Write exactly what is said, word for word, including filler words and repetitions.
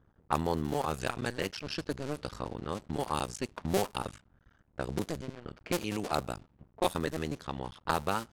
עמון מואב ועמלק, שלושת הגלות האחרונות. מואב זה כמו אב. תרבות הדמיונות, כאילו אבא. כוח המדמה נקרא מוח אבא,